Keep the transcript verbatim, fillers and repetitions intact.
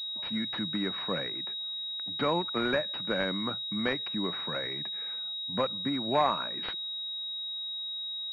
you to be afraid. Don't let them make you afraid, but be wise.